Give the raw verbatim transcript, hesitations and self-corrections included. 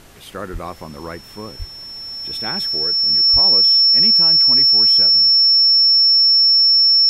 You started off on the right foot. Just ask for it when you call us anytime twenty-four seven.